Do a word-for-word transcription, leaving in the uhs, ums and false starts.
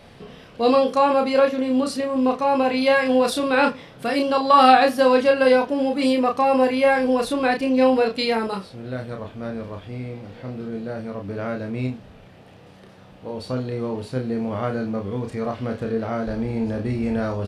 ومن قام برجل مسلم مقام رياء وسمعة فإن الله عز وجل يقوم به مقام رياء وسمعة يوم القيامة. بسم الله الرحمن الرحيم. الحمد لله رب العالمين، وأصلي وأسلم على المبعوث رحمة للعالمين نبينا